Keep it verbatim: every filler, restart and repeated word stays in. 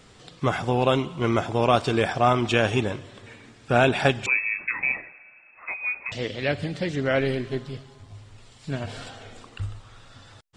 محظورا من محظورات الإحرام جاهلا، فهل حج؟ لكن تجب عليه الفدية. نعم.